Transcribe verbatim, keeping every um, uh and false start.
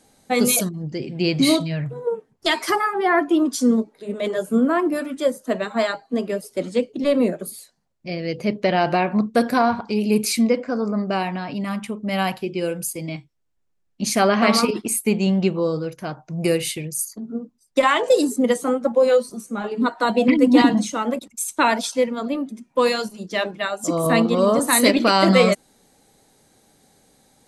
Hani kısım di- diye düşünüyorum. mutlu, ya karar verdiğim için mutluyum en azından. Göreceğiz tabii, hayat ne gösterecek bilemiyoruz. Evet, hep beraber mutlaka iletişimde kalalım Berna. İnan çok merak ediyorum seni. İnşallah her Tamam. şey istediğin gibi olur tatlım. Görüşürüz. Geldi İzmir'e, sana da boyoz ısmarlayayım. Hatta benim de geldi şu anda. Gidip siparişlerimi alayım. Gidip boyoz yiyeceğim birazcık. Sen gelince Oo, seninle birlikte de sefan